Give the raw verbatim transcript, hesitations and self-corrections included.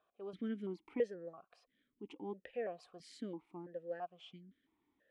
It was one of those prison locks which old Paris was so fond of lavishing.